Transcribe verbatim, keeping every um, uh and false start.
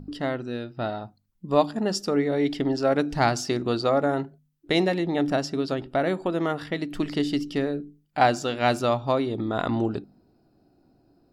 کرده و واقعا استوریایی که میذاره تاثیرگذارن. به این دلیل میگم تاثیرگذارن که برای خود من خیلی طول کشید که از غذاهای معمول